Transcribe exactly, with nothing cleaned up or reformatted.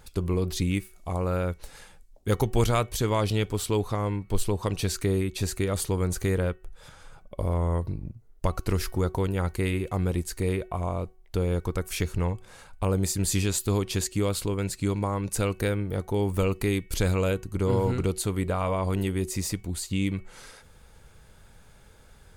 to bylo dřív, ale jako pořád převážně poslouchám, poslouchám český, český a slovenský rap, a pak trošku jako nějaký americký a to je jako tak všechno, ale myslím si, že z toho českého a slovenského mám celkem jako velký přehled, kdo, mm-hmm. kdo co vydává, hodně věcí si pustím.